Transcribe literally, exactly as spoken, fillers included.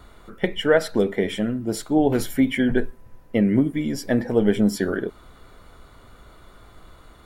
For picturesque location, the school has featured in movies and television serials.